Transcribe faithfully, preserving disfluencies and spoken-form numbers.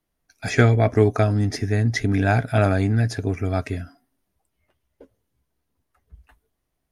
Això va provocar un incident similar a la veïna Txecoslovàquia.